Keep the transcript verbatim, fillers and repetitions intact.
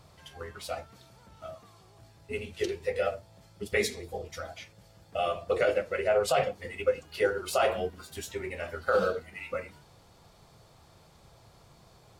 great recycling. Uh, any given pickup was basically fully trash. Um, because everybody had a recycle bin. Anybody who cared to recycle was just doing it under curb, and anybody